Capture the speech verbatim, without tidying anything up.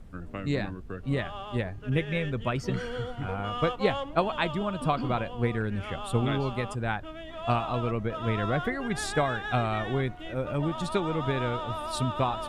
If I yeah, remember correctly. yeah, yeah. Nicknamed the Bison. Uh, but yeah, I, I do want to talk about it later in the show, so we nice. will get to that uh, a little bit later. But I figured we'd start uh, with, uh, with just a little bit of, of some thoughts